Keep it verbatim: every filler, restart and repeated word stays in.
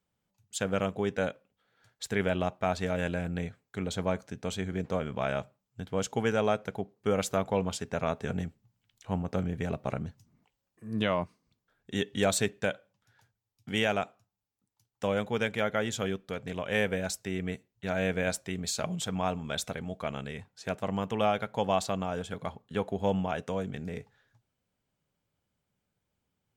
sen verran kun itse Strivellä pääsi ajeleen, niin kyllä se vaikutti tosi hyvin toimivaa, ja nyt voisi kuvitella, että kun pyörästään kolmas iteraatio, niin homma toimii vielä paremmin. Joo. Ja, ja sitten vielä, toi on kuitenkin aika iso juttu, että niillä on E V S-tiimi, ja E V S-tiimissä on se maailmanmestari mukana, niin sieltä varmaan tulee aika kovaa sanaa, jos joka, joku homma ei toimi, niin